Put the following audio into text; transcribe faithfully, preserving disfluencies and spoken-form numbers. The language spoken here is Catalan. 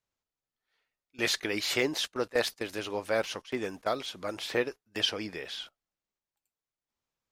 Les creixents protestes dels governs occidentals van ser desoïdes.